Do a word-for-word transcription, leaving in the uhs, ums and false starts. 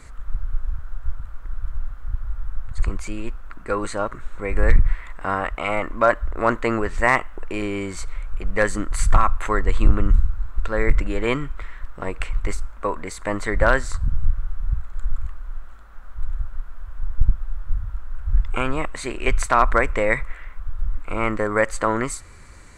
As you can see, it goes up regular, uh, and but one thing with that is it doesn't stop for the human player to get in like this boat dispenser does. And yeah, see, it stopped right there, and the redstone is